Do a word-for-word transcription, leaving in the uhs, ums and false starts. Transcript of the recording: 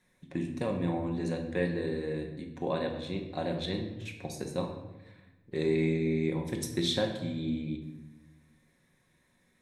peu du terme, mais on les appelle euh, hypoallergènes, allergènes, je pense que c'est ça. Et en fait, c'est des chats qui,